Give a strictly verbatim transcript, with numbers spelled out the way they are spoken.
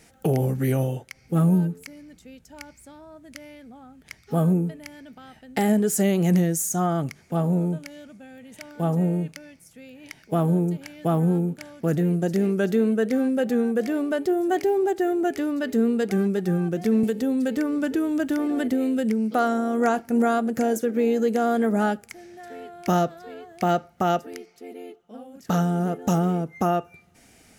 Oriole. Wahoo. In the treetops all the day long. Wahoo. And a, and a singing his song. Wahoo. Wahoo. Wahoo. Wahoo. Wadoomba doomba doomba doomba doomba doomba doomba doomba doomba doomba doomba doomba doomba doomba doomba doomba doomba doomba doomba doomba. Rock and robin, cause we're really gonna rock. Pop, pop, pop. Pop, pop, pop.